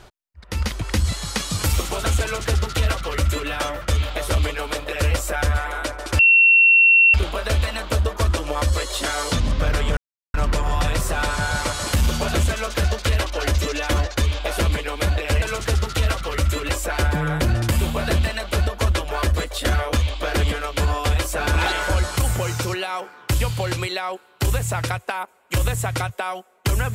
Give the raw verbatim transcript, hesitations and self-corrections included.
Tú puedes hacer lo que tú quieras por tu lado, eso a mí no me interesa. Tú puedes tener todo tu consumo apechado, pero yo no cojo esa. Tú puedes hacer lo que tú quieras por tu lado, eso a mí no me interesa. Lo que tú quieras por tu lesa. Tú puedes tener todo tu consumo apechado, pero yo no cojo esa. Por tú por tu lado, yo por mi lado. Tú desacatao, yo desacatao.